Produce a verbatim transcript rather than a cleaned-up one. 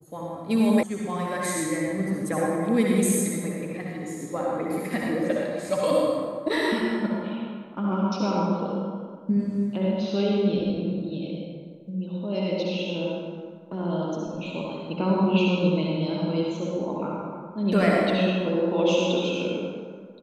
慌，因为我每去慌一段时间，会很焦虑，因为你是每天看剧的习惯，每天看剧很难受。啊，这样子，嗯，哎，所以你你你会就是呃，怎么说？你刚刚不是说你每年回一次国嘛？那你会就是对，回国是就是